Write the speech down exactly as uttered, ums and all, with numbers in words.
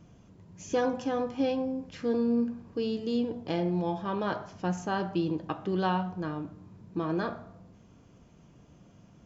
Seah Kian Peng Choo Hwee Lim and Muhamad Faisal Bin Abdul Manap